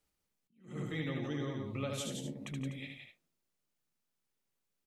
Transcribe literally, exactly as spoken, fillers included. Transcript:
You have been a real blessing to me.